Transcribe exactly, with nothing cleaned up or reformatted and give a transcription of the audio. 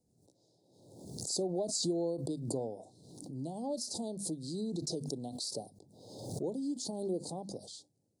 So what's your big goal? Now it's time for you to take the next step. What are you trying to accomplish?